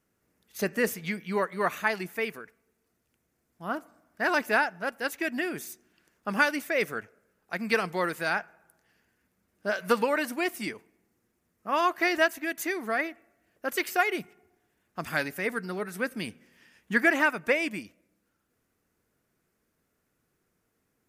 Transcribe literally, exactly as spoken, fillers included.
said this, you, you, are, you are highly favored. What? I like that. that. That's good news. I'm highly favored. I can get on board with that. Uh, the Lord is with you. Oh, okay, that's good too, right? That's exciting. I'm highly favored and the Lord is with me. You're going to have a baby.